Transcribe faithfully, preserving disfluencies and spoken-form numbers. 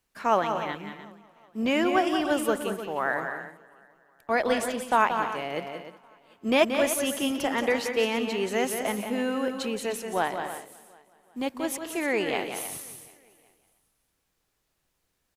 calling him, knew what he was looking for, or at least he thought he did. Nick was seeking to understand Jesus and who Jesus was. Nick was curious.